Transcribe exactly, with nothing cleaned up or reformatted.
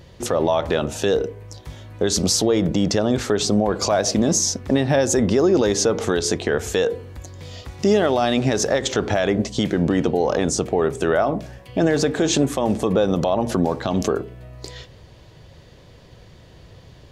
For a lockdown fit. There's some suede detailing for some more classiness, and it has a ghillie lace-up for a secure fit. The inner lining has extra padding to keep it breathable and supportive throughout, and there's a cushioned foam footbed in the bottom for more comfort.